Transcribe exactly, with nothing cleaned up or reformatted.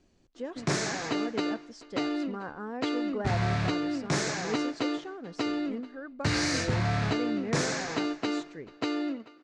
Just as I started up the steps, my eyes were gladdened by the sight of Missus O'Shaughnessy in her buckboard riding merrily up the street.